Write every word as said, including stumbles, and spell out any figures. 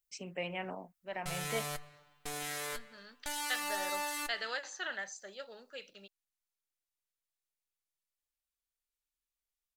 si impegnano veramente. Mm-hmm. È vero, eh, devo essere onesta, io comunque i primi